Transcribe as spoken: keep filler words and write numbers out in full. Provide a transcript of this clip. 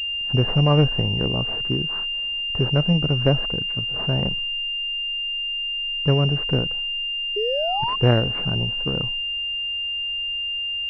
and of some other thing your love seduce, 'tis nothing but a vestige of the same. No understood, which there is shining through.